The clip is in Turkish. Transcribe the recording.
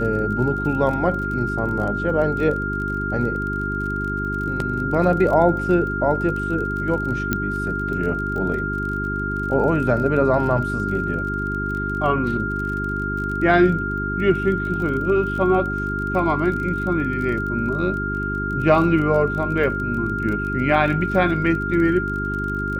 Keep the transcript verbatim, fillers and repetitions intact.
e, bunu kullanmak insanlarca bence hani bana bir altı altyapısı yokmuş gibi hissettiriyor olayın. O, o yüzden de biraz anlamsız geliyor. Anladım. Yani diyorsun ki kısacası sanat tamamen insan eliyle yapılmalı. Canlı bir ortamda yapılmalı diyorsun. Yani bir tane metni verip